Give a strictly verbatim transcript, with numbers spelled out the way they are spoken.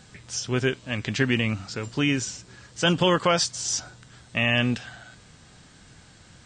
with it and contributing. So please send pull requests and